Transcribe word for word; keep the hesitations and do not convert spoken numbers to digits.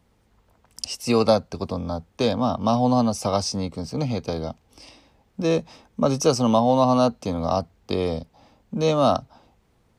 必要だってことになって、まあ、魔法の花探しに行くんですよね、兵隊が。で、まあ、実はその魔法の花っていうのがあって、で、まあ、